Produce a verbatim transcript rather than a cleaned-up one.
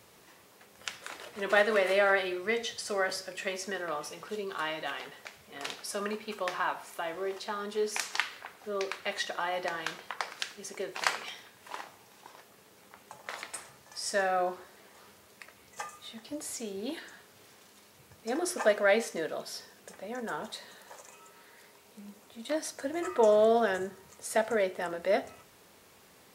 You know, by the way, they are a rich source of trace minerals, including iodine. And so many people have thyroid challenges. A little extra iodine is a good thing. So, as you can see, they almost look like rice noodles, but they are not. You just put them in a bowl and separate them a bit.